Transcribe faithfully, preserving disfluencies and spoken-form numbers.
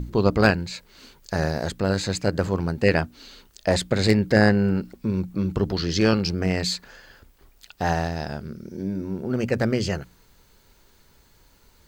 Podaplans, eh, el Pla de l'Estat de Formentera, es presenten mm, proposicions més eh, una miqueta més generals.